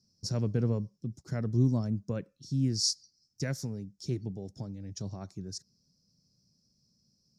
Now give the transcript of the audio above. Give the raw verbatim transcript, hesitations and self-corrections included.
have a bit of a crowded blue line, but he is definitely capable of playing N H L hockey. This